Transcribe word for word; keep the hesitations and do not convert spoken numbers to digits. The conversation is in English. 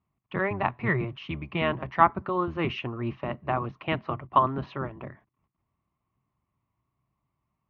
During that period, she began a tropicalization refit that was cancelled upon the surrender.